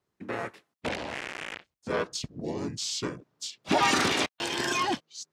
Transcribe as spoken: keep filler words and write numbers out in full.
Back. That's one cent.